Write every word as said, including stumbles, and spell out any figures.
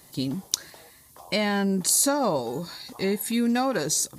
And so, if you notice,